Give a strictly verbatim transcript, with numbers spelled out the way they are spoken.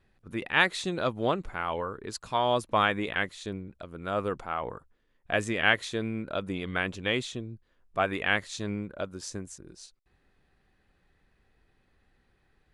But the action of one power is caused by the action of another power, as the action of the imagination by the action of the senses.